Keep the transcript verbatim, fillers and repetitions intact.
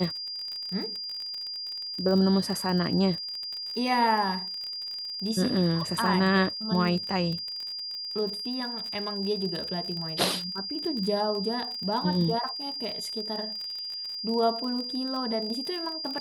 Hmm? Belum nemu sasananya. Iya. Di sini Mm-mm, sasana Muay Thai. Lutfi yang emang dia juga pelatih Muay Thai. Tapi itu jauh ja- banget mm. jaraknya kayak sekitar dua puluh kilo dan di situ emang tempat